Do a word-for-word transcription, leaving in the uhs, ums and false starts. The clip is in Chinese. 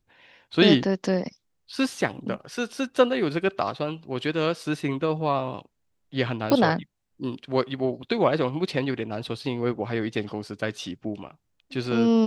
所对以对对，是想的，是是真的有这个打算。我觉得实行的话也很难说。不难。嗯，我我对我来讲，目前有点难说，是因为我还有一间公司在起步嘛，就是嗯